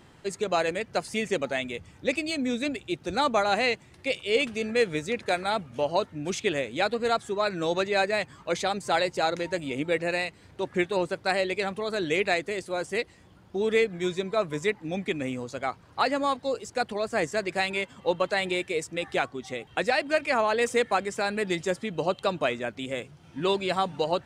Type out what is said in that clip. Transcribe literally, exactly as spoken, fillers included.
इसके बारे में तफसील से बताएंगे। लेकिन ये म्यूज़ियम इतना बड़ा है कि एक दिन में विज़िट करना बहुत मुश्किल है। या तो फिर आप सुबह नौ बजे आ जाएं और शाम साढ़े चार बजे तक यहीं बैठे रहें तो फिर तो हो सकता है, लेकिन हम थोड़ा सा लेट आए थे, इस वजह से पूरे म्यूज़ियम का विज़िट मुमकिन नहीं हो सका। आज हम आपको इसका थोड़ा सा हिस्सा दिखाएंगे और बताएंगे कि इसमें क्या कुछ है। अजायब घर के हवाले से पाकिस्तान में दिलचस्पी बहुत कम पाई जाती है। लोग यहाँ बहुत